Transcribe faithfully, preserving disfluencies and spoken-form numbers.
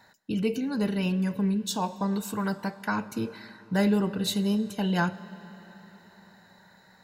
Il declino del regno cominciò quando furono attaccati dai loro precedenti alleati